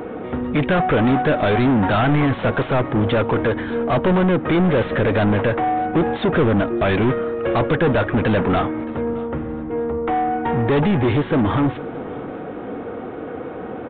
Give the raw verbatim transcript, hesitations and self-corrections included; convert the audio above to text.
ඊතා ප්‍රණීත අයුරින් දානය සකසා පූජා කොට අපමණ පින් රැස් කරගන්නට උත්සුක වන අයුරු අපට දක්නට ලැබුණා. දැඩි වෙහෙස මහන්සි